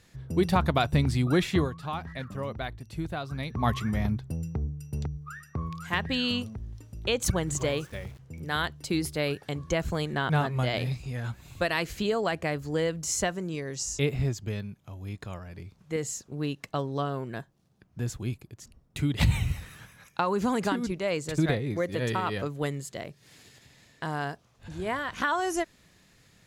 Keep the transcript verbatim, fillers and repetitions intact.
We talk about things you wish you were taught and throw it back to two thousand eight marching band. Happy, it's Wednesday, Wednesday. Not Tuesday, and definitely not, not Monday. Monday. Yeah. But I feel like I've lived seven years. It has been a week already. This week alone. This week, it's two days. Oh, we've only gone two, two days. That's two right. Days. We're at the yeah, top yeah, yeah. of Wednesday. Uh, yeah. How is it?